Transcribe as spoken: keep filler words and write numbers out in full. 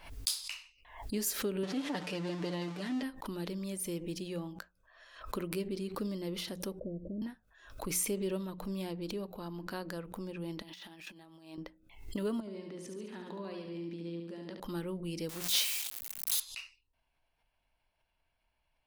Yusufu Lule akebembera Uganda kumara emyezi ebiri yonka kuruga ebiri ikumi na bishatu okwakuna kwisa ebiro makumi abiri okwa mukaaga rukumi rwenda nshanju na mwenda. Niwe mwebembezi w'ihanga owayebembeire Uganda kumara obwire bukye.